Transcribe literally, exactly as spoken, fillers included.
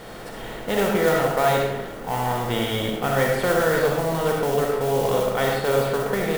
And over here on the right, on the Unraid server, is a whole other folder full of I S Os for previous